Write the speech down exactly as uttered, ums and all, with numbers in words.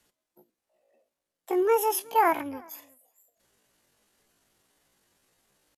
Ты можешь пернуть.